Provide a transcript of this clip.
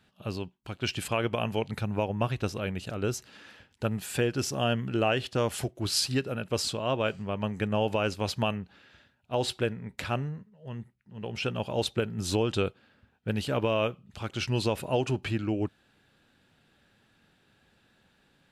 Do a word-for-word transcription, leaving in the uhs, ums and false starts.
also praktisch die Frage beantworten kann, warum mache ich das eigentlich alles, dann fällt es einem leichter, fokussiert an etwas zu arbeiten, weil man genau weiß, was man ausblenden kann und unter Umständen auch ausblenden sollte. Wenn ich aber praktisch nur so auf Autopilot